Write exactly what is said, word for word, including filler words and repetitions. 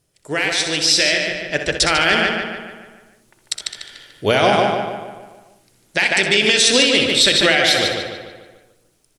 Grassley said at the time. Well, that could be misleading, said Grassley.